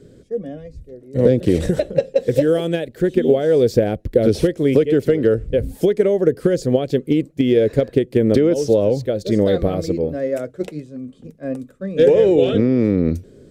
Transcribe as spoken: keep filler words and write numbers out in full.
Sure, man, I scared you. Oh, thank you. If you're on that Cricket Wireless app, uh, just quickly flick your finger. It. Yeah, flick it over to Chris and watch him eat the uh, cupcake in the Do most it slow. disgusting way possible. I'm eating, uh, cookies and, and cream. Whoa. Mm.